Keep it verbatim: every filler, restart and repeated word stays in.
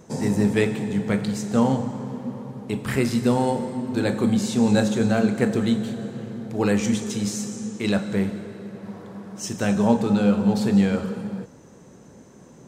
des évêques du Pakistan et président de la Commission nationale catholique pour la justice et la paix. C'est un grand honneur, Monseigneur.